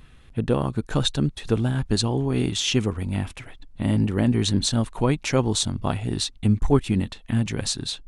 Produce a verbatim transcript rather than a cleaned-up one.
A dog accustomed to the lap is always shivering after it, and renders himself quite troublesome by his importunate addresses.